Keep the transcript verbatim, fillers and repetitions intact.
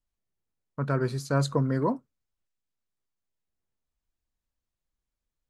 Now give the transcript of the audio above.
O tal vez si estás conmigo.